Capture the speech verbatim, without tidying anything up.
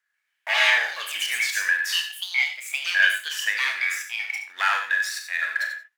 all of the instruments as the same loudness and